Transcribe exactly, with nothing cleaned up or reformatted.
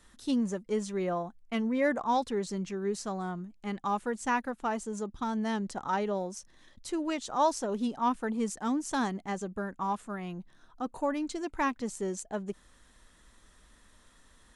kings of Israel, and reared altars in Jerusalem, and offered sacrifices upon them to idols, to which also he offered his own son as a burnt offering, according to the practices of the